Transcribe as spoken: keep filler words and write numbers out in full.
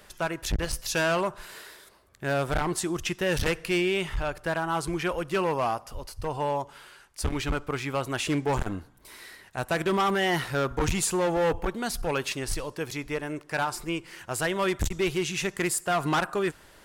tady předestřel v rámci určité řeky, která nás může oddělovat od toho, co můžeme prožívat s naším Bohem. A tak kdo máme Boží slovo, pojďme společně si otevřít jeden krásný a zajímavý příběh Ježíše Krista v Markovi